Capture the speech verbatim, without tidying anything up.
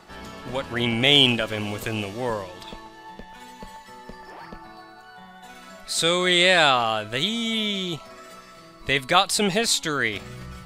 what remained of him within the world. So yeah, they... they've got some history.